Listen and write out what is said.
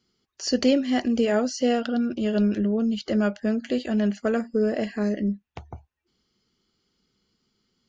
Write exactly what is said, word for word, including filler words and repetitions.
Zudem hätten die Aufseherinnen ihren Lohn nicht immer pünktlich und in voller Höhe erhalten.